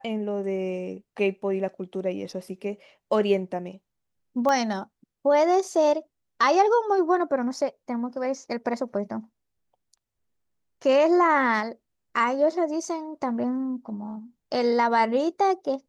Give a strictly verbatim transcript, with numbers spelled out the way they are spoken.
en lo de K-pop y la cultura y eso, así que oriéntame. Bueno, puede ser. Hay algo muy bueno, pero no sé, tenemos que ver el presupuesto. Que es la. A ellos le dicen también como el, la barrita que es